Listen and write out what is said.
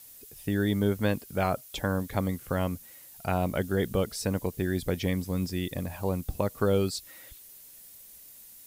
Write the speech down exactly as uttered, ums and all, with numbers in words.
theory movement, that term coming from um, a great book, Cynical Theories by James Lindsay and Helen Pluckrose.